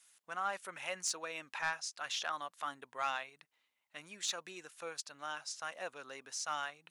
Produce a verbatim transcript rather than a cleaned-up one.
When I from hence away am past, I shall not find a bride, and you shall be the first and last I ever lay beside.